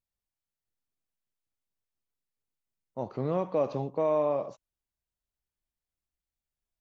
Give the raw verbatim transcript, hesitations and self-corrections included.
어, 경영학과 전과